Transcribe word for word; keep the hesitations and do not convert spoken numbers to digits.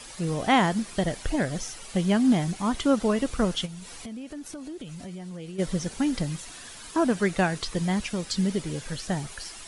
We will add that at Paris a young man ought to avoid approaching and even saluting a young lady of his acquaintance out of regard to the natural timidity of her sex.